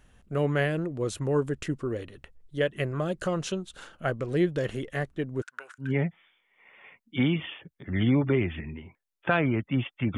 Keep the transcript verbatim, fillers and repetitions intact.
No man was more vituperated, yet in my conscience I believe that he acted with both. Yes, is ljubezeni. Ta je tisti